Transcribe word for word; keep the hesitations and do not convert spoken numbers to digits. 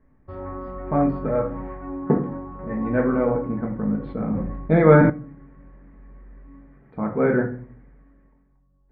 Fun stuff, and you never know what can come from it. So anyway, talk later.